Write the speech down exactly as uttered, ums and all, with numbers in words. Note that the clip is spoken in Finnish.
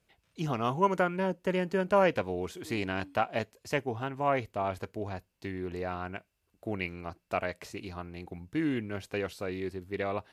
Ihanaa huomata näyttelijän työn taitavuus siinä, että, että se kun hän vaihtaa sitä puhetyyliään kuningattareksi ihan niin kuin pyynnöstä jossain YouTube-videolla,